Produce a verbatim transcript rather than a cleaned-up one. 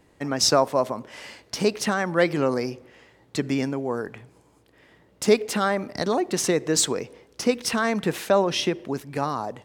and myself of them. Take time regularly to be in the Word. Take time, I'd like to say it this way, take time to fellowship with God